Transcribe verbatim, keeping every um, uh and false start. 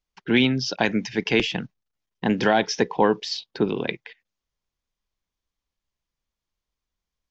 Green's identification and drags the corpse to the lake.